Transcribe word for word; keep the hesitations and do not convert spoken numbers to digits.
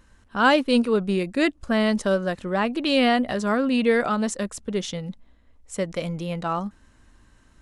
I think it would be a good plan to elect Raggedy Ann as our leader on this expedition," said the Indian doll.